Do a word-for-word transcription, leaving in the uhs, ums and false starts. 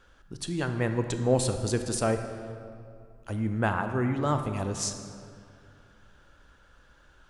The two young men looked at Morseth as if to say, "Are you mad, or are you laughing at us?"